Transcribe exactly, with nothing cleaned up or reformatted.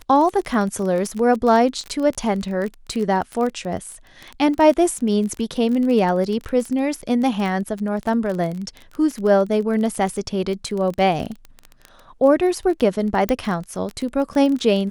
All the counselors were obliged to attend her to that fortress, and by this means became in reality prisoners in the hands of Northumberland, whose will they were necessitated to obey. Orders were given by the council to proclaim Jane